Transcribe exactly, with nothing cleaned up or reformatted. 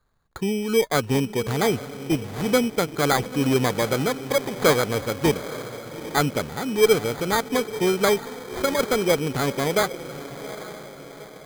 ठूलो अध्ययन कोठालाई एक जीवन्त कला स्टुडियोमा बदल्न प्रतीक्षा गर्न सक्दिन। अन्तमा मेरो रचनात्मक खोजलाई समर्थन गर्न ठाउँ पाउँदा